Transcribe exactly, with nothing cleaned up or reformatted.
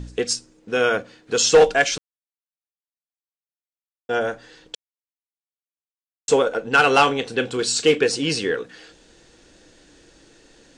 It's the the salt actually uh, so not allowing it to them to escape is easier.